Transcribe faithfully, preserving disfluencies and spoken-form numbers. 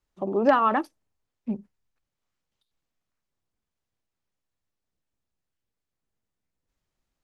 phòng rủi ro đó. Ừ.